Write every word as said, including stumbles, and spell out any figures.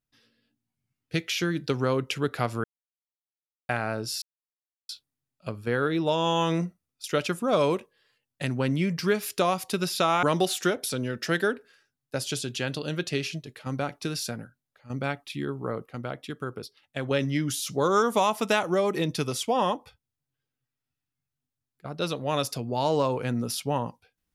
picture the road to recovery as a very long stretch of road. And when you drift off to the side, rumble strips and you're triggered, that's just a gentle invitation to come back to the center, come back to your road, come back to your purpose. And when you swerve off of that road into the swamp, God doesn't want us to wallow in the swamp.